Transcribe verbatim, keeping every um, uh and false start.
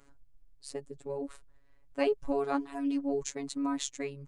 said the dwarf. They poured unholy water into my stream,